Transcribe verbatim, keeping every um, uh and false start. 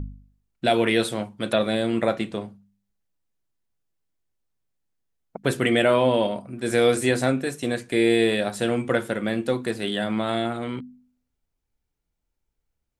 Laborioso, me tardé un ratito. Pues primero, desde dos días antes, tienes que hacer un prefermento que se llama